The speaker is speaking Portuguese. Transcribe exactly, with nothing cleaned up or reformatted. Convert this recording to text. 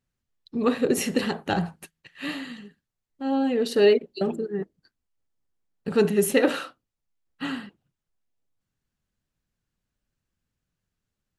Morreu desidratado. Ai, eu chorei tanto, né? Aconteceu?